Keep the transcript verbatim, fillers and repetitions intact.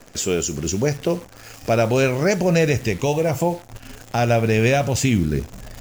eso de su presupuesto para poder reponer este ecógrafo a la brevedad posible